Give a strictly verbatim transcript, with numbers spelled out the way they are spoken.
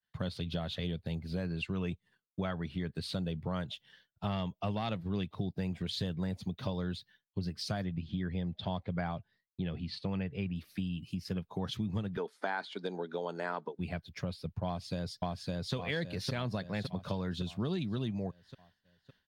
Presley, Josh Hader thing, because that is really why we're here at the Sunday brunch. Um, a lot of really cool things were said. Lance McCullers, was excited to hear him talk about, you know, he's throwing at eighty feet. He said, of course, we want to go faster than we're going now, but we have to trust the process. process. So, process, Eric, it sounds process, like Lance process, McCullers process, is really, really more